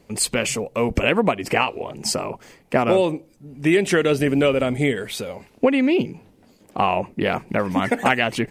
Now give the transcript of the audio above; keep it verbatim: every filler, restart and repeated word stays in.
special open. Everybody's got one, so gotta. Well, the intro doesn't even know that I'm here. So what do you mean? Oh yeah, never mind. I got you.